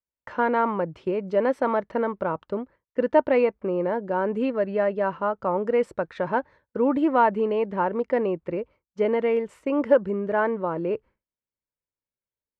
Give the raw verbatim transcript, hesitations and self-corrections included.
खानां मध्ये जनसमर्थनं प्राप्तुं कृतप्रयत्नेन गान्धी वर्यायाः काङ्ग्रेस् पक्षः रूढिवादिने धार्मिकनेत्रे जनरैल् सिङ्घ् भिन्द्रन्वाले